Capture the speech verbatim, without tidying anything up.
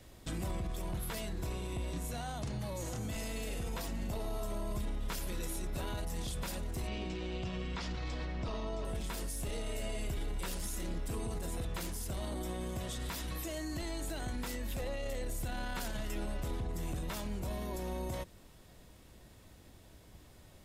Muito feliz, amor meu amor. Felicidades pra ti. Pois você é o centro das atenções. Feliz aniversário, meu amor.